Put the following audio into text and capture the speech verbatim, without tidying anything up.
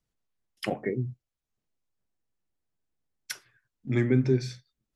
Ok. No inventes.